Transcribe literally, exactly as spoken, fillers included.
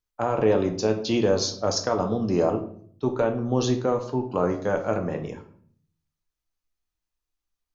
Ha realitzat gires a escala mundial tocant música folklòrica armènia.